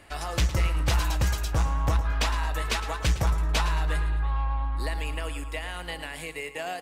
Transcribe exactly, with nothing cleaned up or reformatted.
Let me know you down and I hit it up.